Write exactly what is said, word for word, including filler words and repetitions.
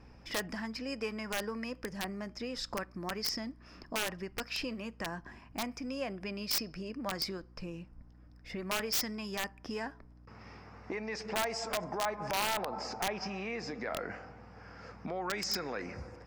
श्रद्धांजलि देने वालों में प्रधानमंत्री स्कॉट मॉरिसन और विपक्षी नेता एंथनी एल्बनीज़ी भी मौजूद थे। श्री मॉरिसन ने याद किया, In this place of great violence eighty years ago, more recently